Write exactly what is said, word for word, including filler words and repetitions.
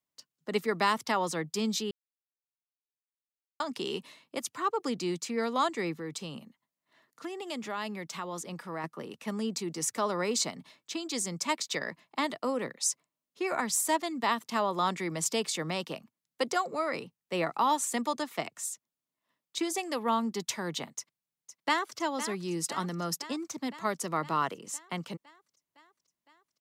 But if your bath towels are dingy, funky, it's probably due to your laundry routine. Cleaning and drying your towels incorrectly can lead to discoloration, changes in texture, and odors. Here are seven bath towel laundry mistakes you're making. But don't worry, they are all simple to fix. Choosing the wrong detergent. Bath towels bath, are used bath, on the most bath, intimate bath, parts of our bodies bath, and can